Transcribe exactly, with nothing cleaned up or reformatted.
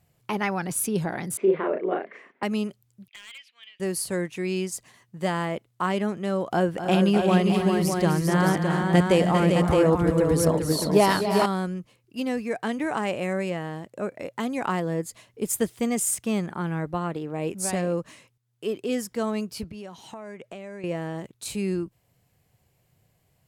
and I want to see her and see how it looks. I mean, that is one of those surgeries that I don't know of uh, anyone who's done that, that, that they are that they open the results. Yeah. yeah. Um, you know, your under eye area or and your eyelids, it's the thinnest skin on our body, right? right? So it is going to be a hard area to